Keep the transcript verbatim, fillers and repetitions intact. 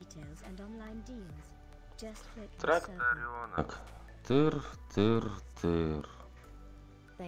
details and online deals. Just click Тракторенок. Тыр, тыр, тыр.